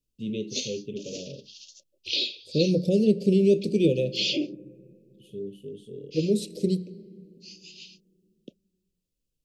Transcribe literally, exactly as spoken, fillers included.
ディベートされてるから。それも完全に国によってくるよね。そうそうそう。でもし国、